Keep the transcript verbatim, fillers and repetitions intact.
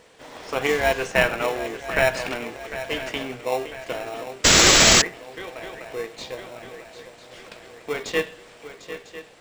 So here I just have an old Craftsman eighteen volt uh, battery, which uh, which it which it